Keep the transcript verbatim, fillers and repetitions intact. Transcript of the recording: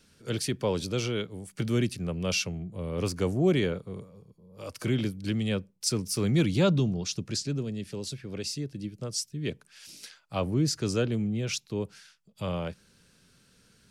Алексей Павлович, даже в предварительном нашем разговоре открыли для меня цел, целый мир. Я думал, что преследование философии в России – это девятнадцатый век. А вы сказали мне, что а,